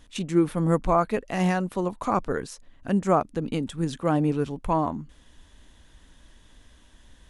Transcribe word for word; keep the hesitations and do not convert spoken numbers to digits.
She drew from her pocket a handful of coppers and dropped them into his grimy little palm.